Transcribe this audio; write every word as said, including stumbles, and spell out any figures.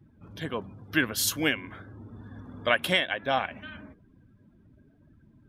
take a bit of a swim. But I can't, I die.